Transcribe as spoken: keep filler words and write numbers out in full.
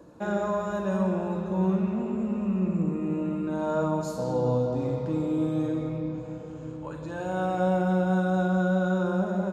ولو كنا صادقين وجاء